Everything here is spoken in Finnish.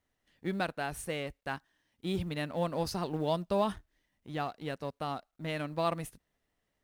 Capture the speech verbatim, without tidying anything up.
ymmärtää se, että ihminen on osa luontoa ja, ja tota, meidän on varmistettu